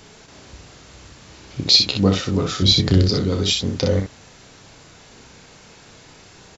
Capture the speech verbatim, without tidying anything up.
фиксики большой большой секрет загадочные тайны.